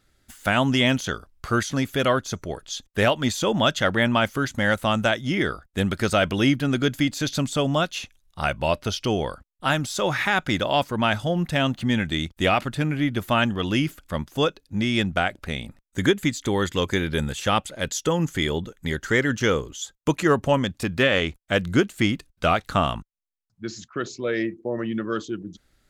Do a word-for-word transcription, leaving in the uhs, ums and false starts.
Found the answer. Personally fit arch supports. They helped me so much I ran my first marathon that year. Then because I believed in the Good Feet system so much, I bought the store. I'm so happy to offer my hometown community the opportunity to find relief from foot, knee, and back pain. The Good Feet store is located in the shops at Stonefield near Trader Joe's. Book your appointment today at good feet dot com. This is Chris Slade, former University of Virginia